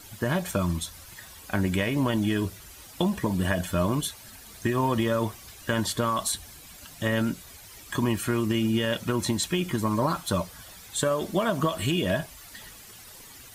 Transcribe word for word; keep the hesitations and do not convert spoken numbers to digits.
the headphones. And again, when you unplug the headphones, the audio then starts um, coming through the uh, built-in speakers on the laptop. So what I've got here